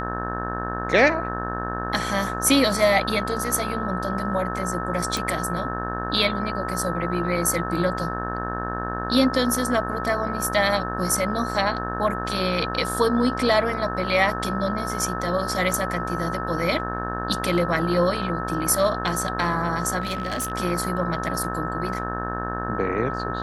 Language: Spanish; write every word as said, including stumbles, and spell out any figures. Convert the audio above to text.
¿Qué? Ajá, sí, o sea, y entonces hay un montón de muertes de puras chicas, ¿no? Y el único que sobrevive es el piloto. Y entonces la protagonista pues se enoja porque eh, fue muy claro en la pelea que no necesitaba usar esa cantidad de poder y que le valió y lo utilizó a, sa- a sabiendas que eso iba a matar a su concubina. Versus.